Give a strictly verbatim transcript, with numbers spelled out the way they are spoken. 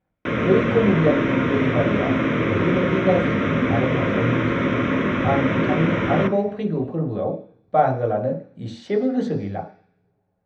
Muy kemudian menjadi Faria ओरैबायदि गाज्रि आरो नाजावनो आं बिथांनि आरोबाव फैगौ फोरबोआव बाहागो लानो इसेबो गोसो गैला।